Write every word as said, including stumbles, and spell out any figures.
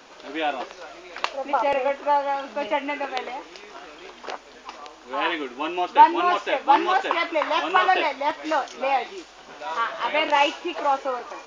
अभी आ रहा हूँ उसको चढ़ने दो पहले। Very good, one more step, one more step, one more step, left वाला ले, लेफ्ट लो ले अभी। हाँ अबे राइट ही क्रॉस ओवर कर।